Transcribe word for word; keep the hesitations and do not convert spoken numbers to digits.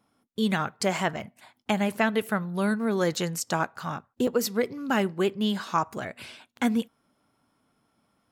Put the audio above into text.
Enoch to Heaven, and I found it from learn religions dot com. It was written by Whitney Hopler, and the